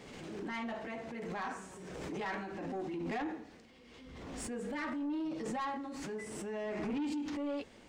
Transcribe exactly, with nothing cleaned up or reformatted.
най-напред пред вас, вярната публика, създадени заедно с грижите